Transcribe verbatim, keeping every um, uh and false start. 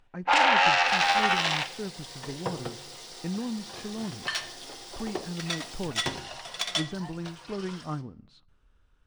I thought I could see floating on the surface of the water enormous chelonis, pre-Adamite tortoises, resembling floating islands.